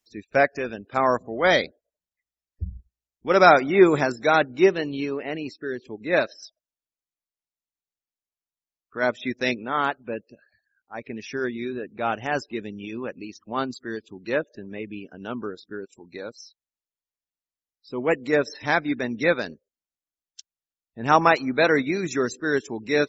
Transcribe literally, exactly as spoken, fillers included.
effective and powerful way. What about you? Has God given you any spiritual gifts? Perhaps you think not, but I can assure you that God has given you at least one spiritual gift and maybe a number of spiritual gifts. So what gifts have you been given? And how might you better use your spiritual gifts